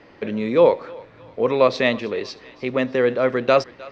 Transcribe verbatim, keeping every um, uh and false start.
to New York or to Los Angeles. He went there over a dozen